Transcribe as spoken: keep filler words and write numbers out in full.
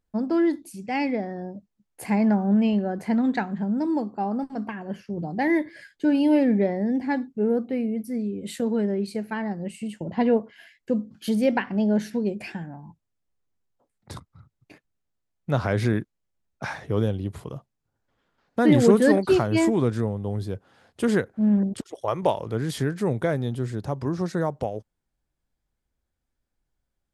能都是几代人才能那个才能长成那么高那么大的树的。但是就因为人他比如说对于自己社会的一些发展的需求，他就就直接把那个树给砍了。那还是，哎，有点离谱的。那你对，我说这种觉得这边，砍树的这种东西，就是嗯，就是环保的，这其实这种概念就是它不是说是要保